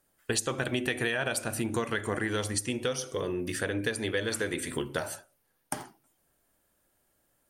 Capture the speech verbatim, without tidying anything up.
Esto permite crear hasta cinco recorridos distintos con diferentes niveles de dificultad.